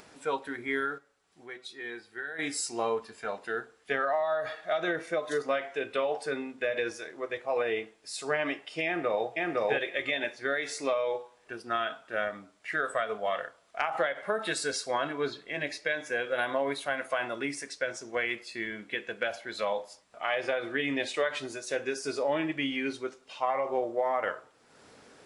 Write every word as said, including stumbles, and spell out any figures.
filter here, which is very slow to filter. There are other filters like the Dalton that is what they call a ceramic candle. Candle that, again, it's very slow, does not um, purify the water. After I purchased this one, it was inexpensive, and I'm always trying to find the least expensive way to get the best results. As I was reading the instructions, it said this is only to be used with potable water.